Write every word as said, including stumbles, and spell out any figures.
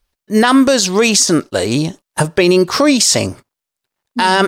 numbers recently have been increasing. Mm. Um,